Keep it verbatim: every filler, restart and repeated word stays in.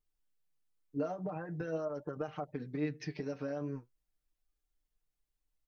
لا، بحب اتابعها في البيت كده، فاهم؟